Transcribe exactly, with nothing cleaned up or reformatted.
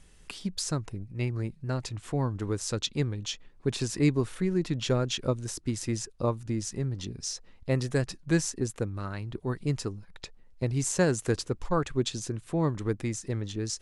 Keep something, namely, not informed with such image, which is able freely to judge of the species of these images, and that this is the mind or intellect. And he says that the part which is informed with these images